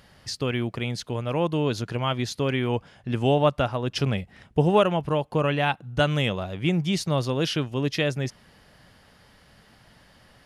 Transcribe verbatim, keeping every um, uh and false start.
історію українського народу, зокрема в історію Львова та Галичини. Поговоримо про короля Данила. Він дійсно залишив величезний